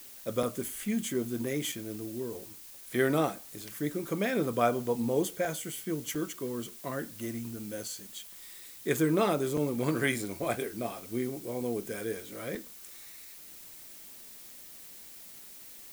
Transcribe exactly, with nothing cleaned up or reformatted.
about the future of the nation and the world. Fear not is a frequent command in the Bible, but most pastors feel churchgoers aren't getting the message. If they're not, there's only one reason why they're not. We all know what that is, right?